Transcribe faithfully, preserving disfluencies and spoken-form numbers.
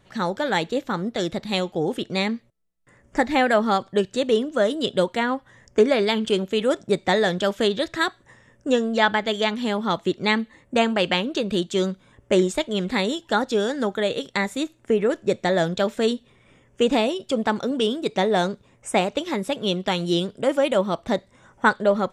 khẩu các loại chế phẩm từ thịt heo của Việt Nam. Thịt heo đầu hộp được chế biến với nhiệt độ cao, tỷ lệ lan truyền virus dịch tả lợn châu Phi rất thấp. Nhưng do pate gan heo hộp Việt Nam đang bày bán trên thị trường, bị xét nghiệm thấy có chứa nucleic acid virus dịch tả lợn châu Phi. Vì thế, Trung tâm ứng biến dịch tả lợn sẽ tiến hành xét nghiệm toàn diện đối với đầu hộp thịt hoặc đầu hộp